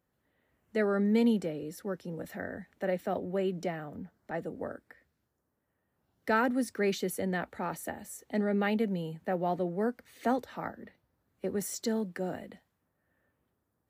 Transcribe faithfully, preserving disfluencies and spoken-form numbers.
There were many days working with her that I felt weighed down by the work. God was gracious in that process and reminded me that while the work felt hard, it was still good.